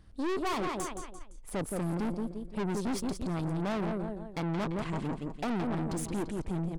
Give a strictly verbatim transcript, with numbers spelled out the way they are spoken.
"You're right," said Sandy, who was used to flying low and not having anyone dispute with him.